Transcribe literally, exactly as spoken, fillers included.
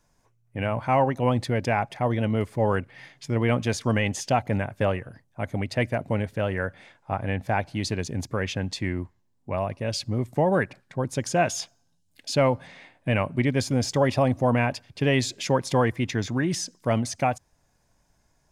You know, how are we going to adapt? How are we going to move forward so that we don't just remain stuck in that failure? How can we take that point of failure uh, and in fact use it as inspiration to, well, I guess, move forward towards success? So, you know, we do this in the storytelling format. Today's short story features Reese from Scotts.